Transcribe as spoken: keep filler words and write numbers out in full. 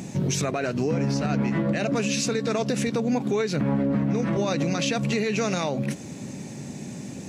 os trabalhadores, sabe? Era para a Justiça Eleitoral ter feito alguma coisa. Não pode. Uma chefe de regional